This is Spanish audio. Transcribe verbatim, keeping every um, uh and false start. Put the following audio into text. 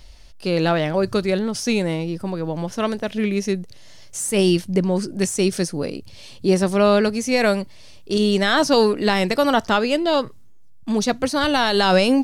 que la vayan a boicotear en los cines y como que vamos solamente a release it safe, the most, the safest way. Y eso fue lo, lo que hicieron. Y nada, so, la gente cuando la está viendo, muchas personas la, la ven